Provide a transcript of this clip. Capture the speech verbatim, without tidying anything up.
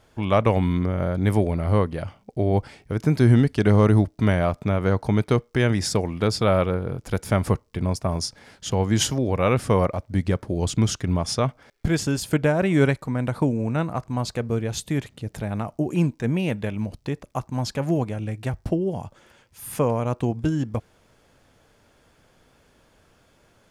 hålla de eh, nivåerna höga. Och jag vet inte hur mycket det hör ihop med att när vi har kommit upp i en viss ålder, sådär trettiofem fyrtio någonstans, så har vi ju svårare för att bygga på oss muskelmassa. Precis, för där är ju rekommendationen att man ska börja styrketräna och inte medelmåttigt, att man ska våga lägga på för att då bibehålla